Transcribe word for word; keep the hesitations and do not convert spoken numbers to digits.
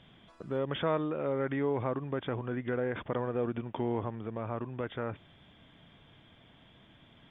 د مشال رادیو هارون بچا هنري ګړی خبرونه د اوریدونکو هم زما هارون بچا